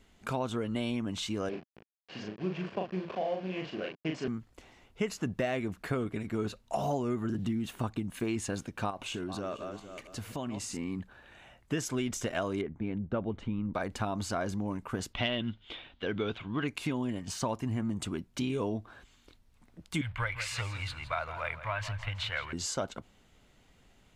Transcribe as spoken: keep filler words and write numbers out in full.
calls her a name, and she like, she's like, "Would you fucking call me?" And she like hits him, hits the bag of coke, and it goes all over the dude's fucking face as the cop shows up. It's a funny scene. This leads to Elliot being double-teamed by Tom Sizemore and Chris Penn. They're both ridiculing and insulting him into a deal. Dude breaks so easily, by the way. Bronson Pinchot is such a